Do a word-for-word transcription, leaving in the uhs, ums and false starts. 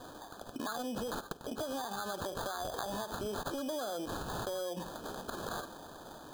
Now in this, it doesn't matter how much I try, I have these two balloons, so